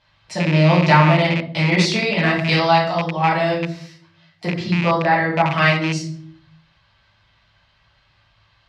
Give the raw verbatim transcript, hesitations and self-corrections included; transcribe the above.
it's a male-dominant industry, and I feel like a lot of the people that are behind these